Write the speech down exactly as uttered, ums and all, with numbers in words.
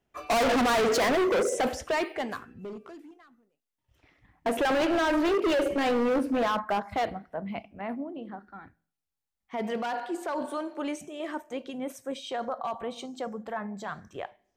और हमारे चैनल को सब्सक्राइब करना बिल्कुल भी ना भूलें। अस्सलाम वालेकुम नाज़रीन, टी एस नाइन न्यूज में आपका खैर मकदम है। मैं हूं नेहा खान। हैदराबाद की साउथ जोन पुलिस ने हफ्ते की निस्फ शब ऑपरेशन चबूतरा अंजाम दिया।